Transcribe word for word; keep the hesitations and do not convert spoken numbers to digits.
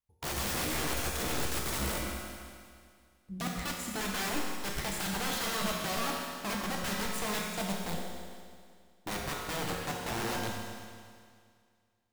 Batterie sebagai après sa broche à l'aéroport, un groupe arrête son activité.